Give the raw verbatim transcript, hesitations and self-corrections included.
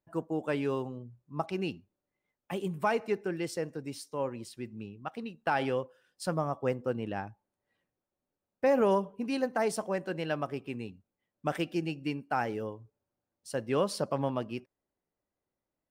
ko po kayong makinig. I invite you to listen to these stories with me. Makinig tayo sa mga kwento nila. Pero hindi lang tayo sa kwento nila makikinig. Makikinig din tayo sa Diyos sa pamamagitan